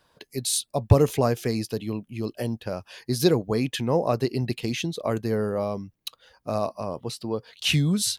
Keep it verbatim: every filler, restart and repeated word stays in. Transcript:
It's a butterfly phase that you'll you'll enter. Is there a way to know? Are there indications? Are there um, uh, uh, what's the word? Cues